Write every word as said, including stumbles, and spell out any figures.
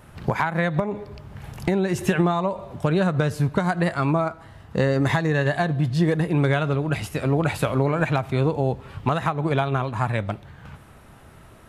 waxaa reeban in la isticmaalo qoryaha baasuukaha dheh ama maxaa la yiraahdaa R P G ga dheh in magaalada lagu dhex lagu dhex lagu dhex laafiyo oo madaxa lagu ilaalinayo la dhaha reeban